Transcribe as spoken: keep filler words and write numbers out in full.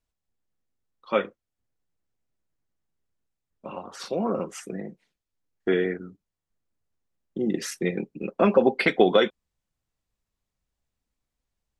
はい。ああ、そうなんですね。えー、いいですね。なんか僕結構外